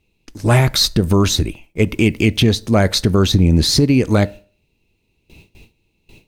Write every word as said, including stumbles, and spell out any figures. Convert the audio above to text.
lacks diversity. It, it, it just lacks diversity in the city. It lacks